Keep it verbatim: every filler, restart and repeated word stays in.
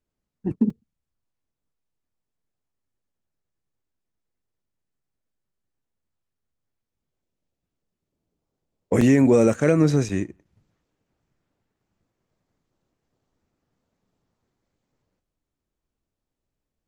Oye, en Guadalajara no es así.